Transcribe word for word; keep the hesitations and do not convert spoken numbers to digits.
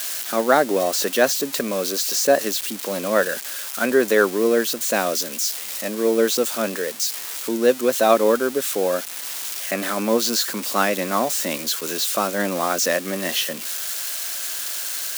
how Raguel suggested to Moses to set his people in order, under their rulers of thousands and rulers of hundreds, who lived without order before, and how Moses complied in all things with his father-in-law's admonition.